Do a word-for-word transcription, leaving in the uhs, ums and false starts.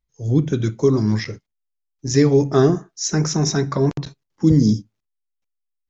route de Collonges, zéro un, cinq cent cinquante Pougny